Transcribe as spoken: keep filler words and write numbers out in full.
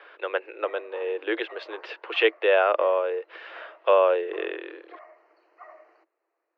når man, når man øh, lykkes med sådan et projekt der, og, øh, og øh,